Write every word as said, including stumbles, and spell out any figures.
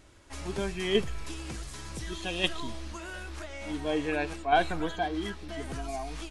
Mudar o jeito de sair aqui. E vai gerar essa parte, eu vou sair, porque vai demorar um